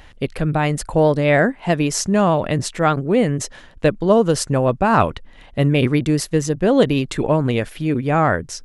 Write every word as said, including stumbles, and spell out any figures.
It combines cold air, heavy snow, and strong winds that blow the snow about and may reduce visibility to only a few yards.